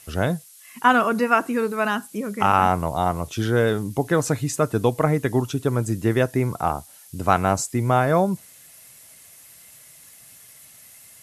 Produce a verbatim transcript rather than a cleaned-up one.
že? Áno, od deviateho do dvanásteho Áno, áno. Čiže pokiaľ sa chystáte do Prahy, tak určite medzi deviatym a dvanástym májom.